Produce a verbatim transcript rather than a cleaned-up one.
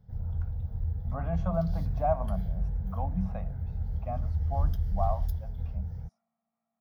British Olympic javelinist Goldie Sayers began the sport whilst at King's.